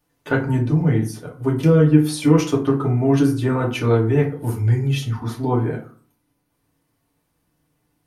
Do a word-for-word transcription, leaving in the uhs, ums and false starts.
Как мне думается, вы делаете все, что только может сделать человек в нынешних условиях.